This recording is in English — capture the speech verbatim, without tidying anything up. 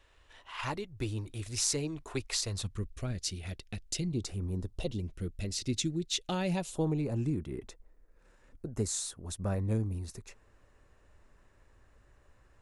Had it been if the same quick sense of propriety had attended him in the peddling propensity to which I have formerly alluded. But this was by no means the case.